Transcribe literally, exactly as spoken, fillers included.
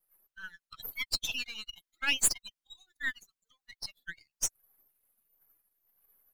um, authenticated and priced. I mean, all of that is a little bit different